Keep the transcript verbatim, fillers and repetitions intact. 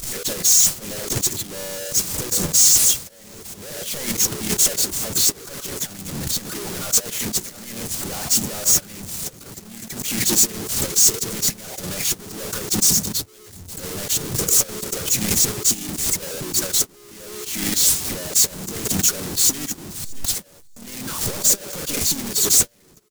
Just imagine this man's business. And that changed the way it's actually functioning. You're coming in with the organization to come in with the I T guys, I mean, the new computers in with they set everything up and make sure that the operating systems work. They will actually put forward the documentation that there's actually audio issues, that everything's running as usual. And then once that project team is decided,